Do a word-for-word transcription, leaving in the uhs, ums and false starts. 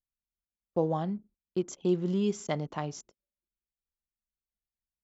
For one, it's heavily sanitized.